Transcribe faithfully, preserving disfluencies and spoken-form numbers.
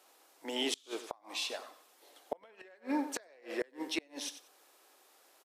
迷失方向。我们人在人间